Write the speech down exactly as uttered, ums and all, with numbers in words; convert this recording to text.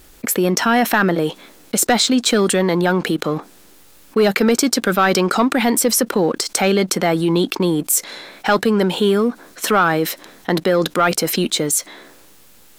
The entire family, especially children and young people. We are committed to providing comprehensive support tailored to their unique needs, helping them heal, thrive, and build brighter futures.